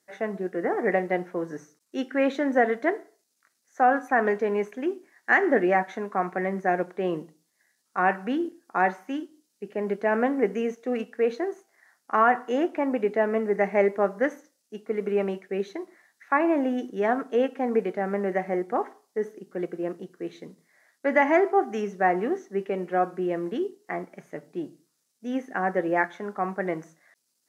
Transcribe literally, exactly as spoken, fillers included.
due to the redundant forces. Equations are written, solved simultaneously, and the reaction components are obtained. R B, R C we can determine with these two equations. R A can be determined with the help of this equilibrium equation. Finally, M A can be determined with the help of this equilibrium equation. With the help of these values, we can draw B M D and S F D. These are the reaction components.